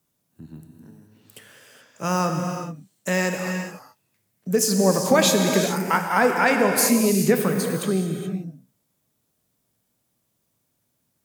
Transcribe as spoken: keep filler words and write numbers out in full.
Mm-hmm. Um, and uh, this is more of a question because I, I, I don't see any difference between